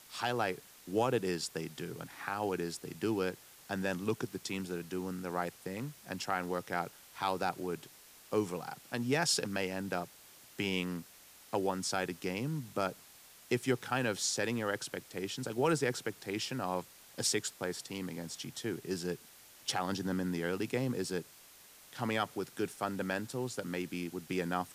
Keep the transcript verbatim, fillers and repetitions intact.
highlight what it is they do and how it is they do it, and then look at the teams that are doing the right thing and try and work out how that would overlap. And yes, it may end up being a one-sided game, but if you're kind of setting your expectations, like what is the expectation of a sixth place team against G two? Is it challenging them in the early game? Is it coming up with good fundamentals that maybe would be enough